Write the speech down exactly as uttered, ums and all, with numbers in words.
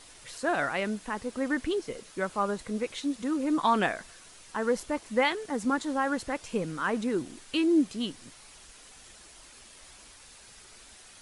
Sir, I emphatically repeat it. Your father's convictions do him honor. I respect them as much as I respect him. I do, indeed.